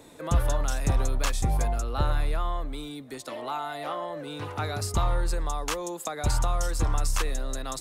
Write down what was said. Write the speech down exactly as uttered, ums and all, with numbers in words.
My phone, I hit her back, she finna lie on me. Bitch, don't lie on me. I got stars in my roof, I got stars in my ceiling. I'm